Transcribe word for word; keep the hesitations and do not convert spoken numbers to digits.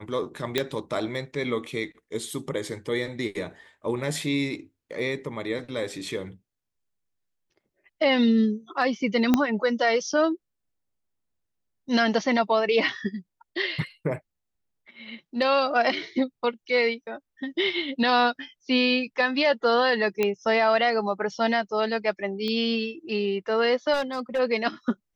ejemplo, cambia totalmente lo que es su presente hoy en día. Aún así, eh, tomarías la decisión. Em, ay, si tenemos en cuenta eso, no, entonces no podría. No, ¿por qué digo? No, si cambia todo lo que soy ahora como persona, todo lo que aprendí y todo eso, no creo que no.